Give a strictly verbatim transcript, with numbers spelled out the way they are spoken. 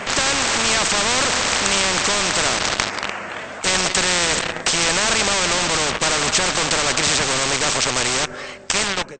están ni a favor ni en contra. Entre quien ha arrimado el hombro para luchar contra la crisis económica, José María, ¿qué es lo que